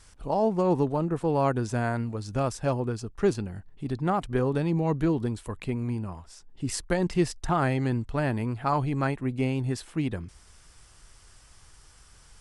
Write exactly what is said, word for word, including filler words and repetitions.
Although the wonderful artisan was thus held as a prisoner, he did not build any more buildings for King Minos. He spent his time in planning how he might regain his freedom.